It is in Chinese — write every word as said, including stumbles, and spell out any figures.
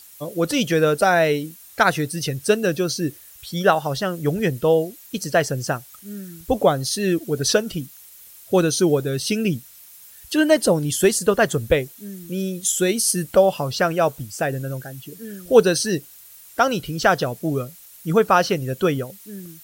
呃，我自己觉得在大学之前真的就是疲劳好像永远都一直在身上，嗯，不管是我的身体或者是我的心理，就是那种你随时都在准备，嗯，你随时都好像要比赛的那种感觉，嗯，或者是当你停下脚步了，你会发现你的队友，嗯，